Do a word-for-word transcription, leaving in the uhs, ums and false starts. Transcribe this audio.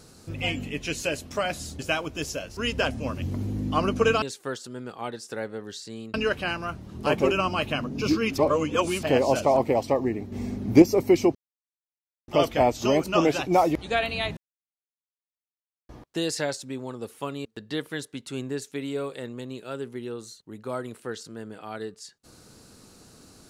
Ink. It just says press. Is that what this says? Read that for me. I'm gonna put it on. First Amendment audits that I've ever seen. On your camera. Okay. I put it on my camera. Just read. Oh, oh, we okay, I'll start. Okay, I'll start reading. This official press okay, pass so, grants no, permission. No, you, you got any idea? This has to be one of the funniest. The difference between this video and many other videos regarding First Amendment audits.